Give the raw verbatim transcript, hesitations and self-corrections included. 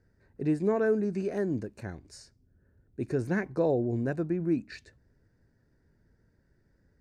It is not only the end that counts, because that goal will never be reached.